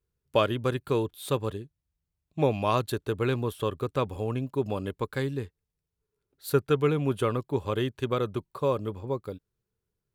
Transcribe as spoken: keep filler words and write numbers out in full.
ପାରିବାରିକ ଉତ୍ସବରେ ମୋ ମାଆ ଯେତେବେଳେ ମୋ ସ୍ୱର୍ଗତା ଭଉଣୀଙ୍କୁ ମନେ ପକାଇଲେ, ସେତେବେଳେ ମୁଁ ଜଣକୁ ହରେଇଥିବାର ଦୁଃଖ ଅନୁଭବ କଲି।